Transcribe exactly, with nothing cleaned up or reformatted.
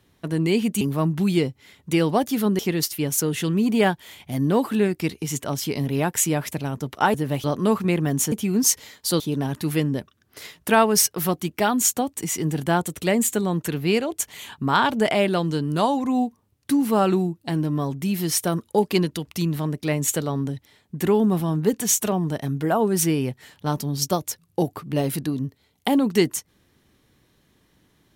De negentien van boeien. Deel wat je van de gerust via social media. En nog leuker is het als je een reactie achterlaat op iTunes, de weg dat nog meer mensen iTunes zodat hier naartoe vinden. Trouwens, Vaticaanstad is inderdaad het kleinste land ter wereld, maar de eilanden Nauru, Tuvalu en de Maldiven staan ook in de top tien van de kleinste landen. Dromen van witte stranden en blauwe zeeën. Laat ons dat ook blijven doen. En ook dit.